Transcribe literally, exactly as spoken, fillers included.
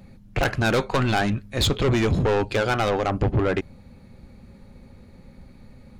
Ragnarok Online es otro videojuego que ha ganado gran popularidad.